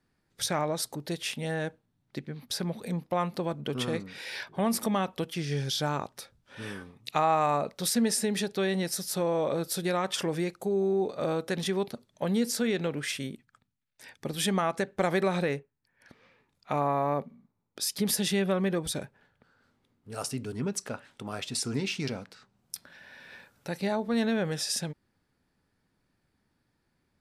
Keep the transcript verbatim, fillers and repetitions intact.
přála skutečně, ty by se mohl implantovat do Čech. Hmm. Holandsko má totiž řád. Hmm. A to si myslím, že to je něco, co, co dělá člověku ten život o něco jednodušší, protože máte pravidla hry a s tím se žije velmi dobře. Měla jsi jít do Německa, to má ještě silnější řád. Tak já úplně nevím, jestli jsem